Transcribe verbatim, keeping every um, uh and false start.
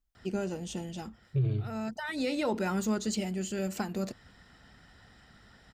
一个人身上。嗯呃，当然也有，比方说之前就是反堕